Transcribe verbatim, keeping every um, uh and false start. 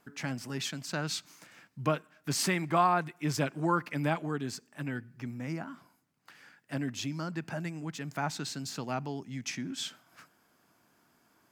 translation says. But the same God is at work, and that word is energemeia, energema, depending which emphasis and syllable you choose.